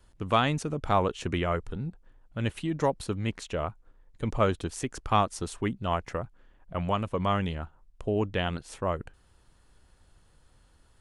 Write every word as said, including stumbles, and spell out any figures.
The vanes of the pallet should be opened, and a few drops of mixture, composed of six parts of sweet nitra and one of ammonia, poured down its throat.